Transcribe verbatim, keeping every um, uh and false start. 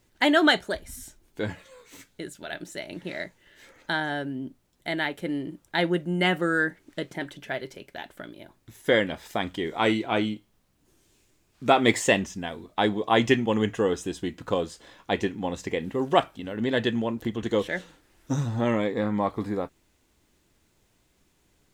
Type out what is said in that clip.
I know my place. Fair enough. Is what I'm saying here. Um, and I can, I would never attempt to try to take that from you. Fair enough. Thank you. I, I, that makes sense now. I, I didn't want to intro us this week because I didn't want us to get into a rut. You know what I mean? I didn't want people to go, sure. Oh, all right, yeah, Mark will do that.